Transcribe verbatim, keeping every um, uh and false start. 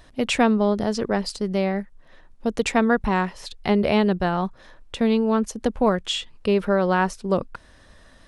It trembled as it rested there, but the tremor passed, and Annabel, turning once at the porch, gave her a last look.